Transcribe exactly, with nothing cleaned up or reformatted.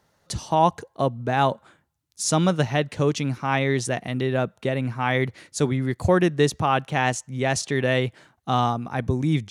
talk about some of the head coaching hires that ended up getting hired. So we recorded this podcast yesterday. Um, I believe